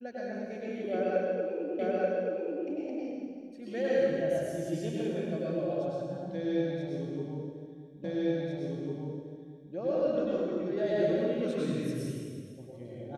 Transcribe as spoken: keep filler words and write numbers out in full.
la camisa que hay que llevar para... Si ves, si siempre me tocan los vasos, tienes tú, tienes tú. Yo, yo, yo, yo, yo, yo soy así, porque